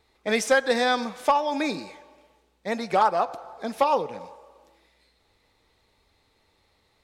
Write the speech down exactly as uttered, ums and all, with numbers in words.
And he said to him, "Follow me." And he got up and followed him.